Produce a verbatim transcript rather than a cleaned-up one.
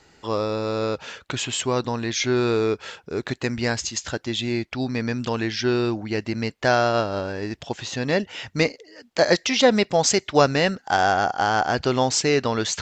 heu, que ce soit dans les jeux, heu, que tu aimes bien, style stratégie et tout, mais même dans les jeux où il y a des méta, heu, professionnels. Mais tu as tu jamais pensé toi-même à à à te lancer dans le